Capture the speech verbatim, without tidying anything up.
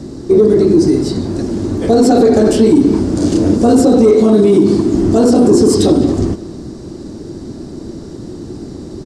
idiomatic usage. Pulse of a country, pulse of the economy, pulse of the system.